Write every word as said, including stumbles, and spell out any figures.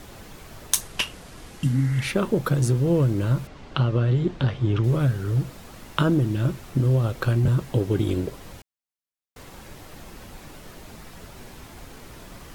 Shakukazi boona abali ahirwaro Amina n'owakana oburingwa.